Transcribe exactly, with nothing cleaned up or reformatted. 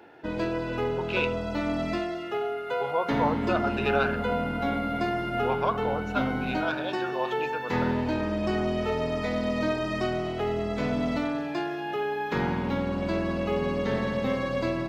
Okay, वह कौन सा अंधेरा है, वह कौन सा अंधेरा है जो रोशनी से बनता है?